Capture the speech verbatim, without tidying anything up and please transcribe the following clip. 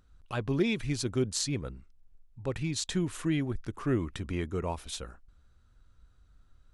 I believe he's a good seaman, but he's too free with the crew to be a good officer.